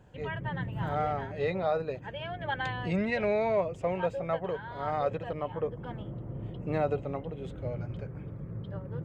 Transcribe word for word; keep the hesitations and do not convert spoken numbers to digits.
ఏం కాదులే, engine sound వస్తున్నప్పుడు అదురుతున్నప్పుడు ఇంజిన్ అదురుతున్నప్పుడు చూసుకోవాలి అంతే.